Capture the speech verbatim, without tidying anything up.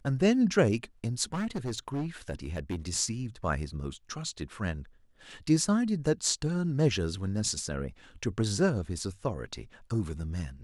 And then Drake, in spite of his grief that he had been deceived by his most trusted friend, decided that stern measures were necessary to preserve his authority over the men.